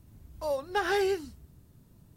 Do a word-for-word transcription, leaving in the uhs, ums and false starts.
Oh nein!